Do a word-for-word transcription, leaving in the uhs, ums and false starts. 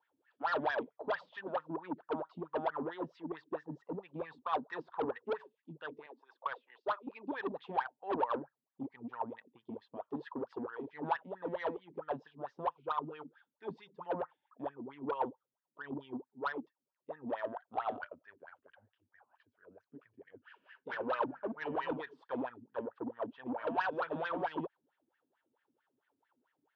Wow, wow. Question one week. I want you to know why real serious business in the GameSpot Discord. If you'd like to answer this question yourself, you can do it in the chat, or you can join me at the GameSpot Discord somewhere. If you want in the mail, you can message myself, John Will, to see tomorrow when we will bring you right in well, well, well, well, we continue. Well, well, well, well, what's going on for real, Jim? Well, well, well, well, well.